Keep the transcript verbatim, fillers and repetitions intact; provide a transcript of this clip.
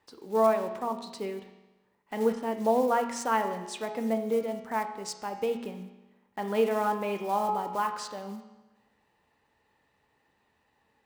royal promptitude, and with that mole-like silence recommended and practiced by Bacon, and later on made law by Blackstone.